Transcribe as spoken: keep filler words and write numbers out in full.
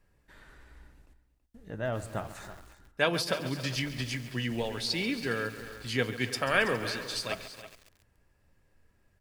Yeah, that was tough. That was tough. Did you did you were you well received, or did you have a good time, or was it just like?